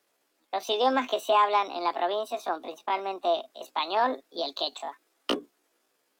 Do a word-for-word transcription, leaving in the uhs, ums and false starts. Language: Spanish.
Los idiomas que se hablan en la provincia son principalmente español y el quechua.